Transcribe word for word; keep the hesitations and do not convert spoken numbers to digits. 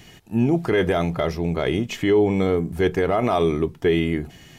Nu credeam că ajung aici, fiu un veteran al luptei